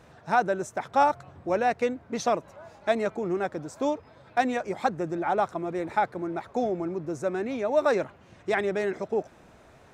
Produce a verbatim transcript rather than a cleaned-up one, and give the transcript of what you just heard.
هذا الاستحقاق، ولكن بشرط أن يكون هناك دستور، أن يحدد العلاقة ما بين الحاكم والمحكوم والمدة الزمنية وغيره، يعني بين الحقوق